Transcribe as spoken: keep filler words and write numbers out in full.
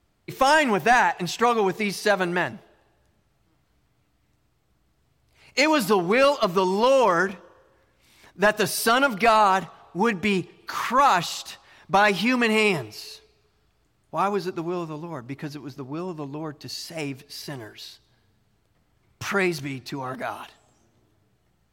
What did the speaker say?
Be fine with that and struggle with these seven men. It was the will of the Lord that the Son of God would be crushed by human hands. Why was it the will of the Lord? Because it was the will of the Lord to save sinners. Praise be to our God.